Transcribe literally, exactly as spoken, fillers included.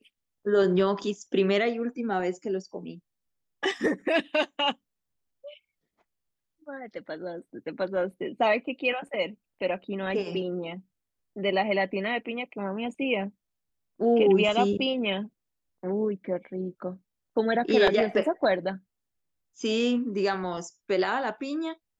Los ñoquis, primera y última vez que los comí. Madre, te pasaste, te pasaste. ¿Sabes qué quiero hacer? Pero aquí no hay ¿Qué? piña. De la gelatina de piña que mami hacía, que Uy, hervía la sí. piña. Uy, qué rico. ¿Cómo era que Y lo hacía? ella, ¿Usted se pe- acuerda? sí, digamos, pelaba la piña